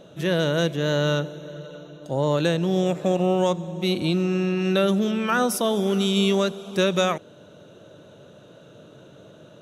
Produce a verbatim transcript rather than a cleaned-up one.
جاجا قال نوح رب إنهم عصوني واتبعوا